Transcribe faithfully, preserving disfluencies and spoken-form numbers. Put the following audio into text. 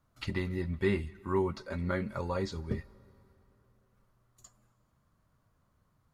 Canadian Bay Road and Mount Eliza Way.